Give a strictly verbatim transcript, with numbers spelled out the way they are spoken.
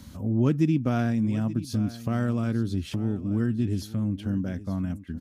What did he buy in the Albertsons? Firelighters, a shovel. Where did his phone turn back on after